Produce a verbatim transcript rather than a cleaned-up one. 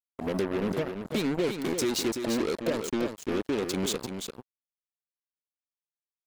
我们的文化并未给这些孤儿灌输活跃的精神。